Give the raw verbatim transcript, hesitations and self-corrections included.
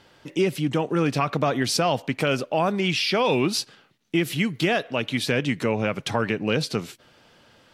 if you don't really talk about yourself, because on these shows, if you get, like you said, you go have a target list of